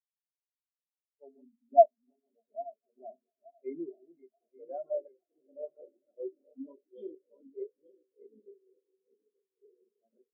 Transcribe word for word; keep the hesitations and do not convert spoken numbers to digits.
comunidad.